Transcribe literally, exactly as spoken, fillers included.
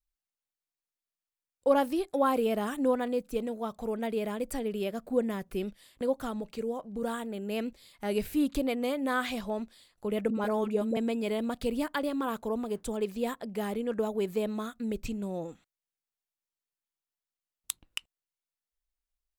Urathi wa riera ni wonanitie ni gwakorwo na riera ritari riega kuona ati ni gukamukirwo mbura nene, gibii kinene na heho, kuria andu marorio memenyere makiria aria marakorwo magitwarithia ngari nundu wa gwithema mitino.